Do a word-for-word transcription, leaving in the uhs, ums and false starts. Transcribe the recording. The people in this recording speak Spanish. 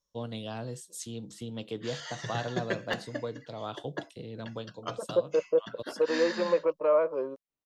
Pone Gales, si, si me quería estafar, la verdad hizo un buen trabajo porque era un buen conversador. No lo sé. Pero ya hice un mejor trabajo.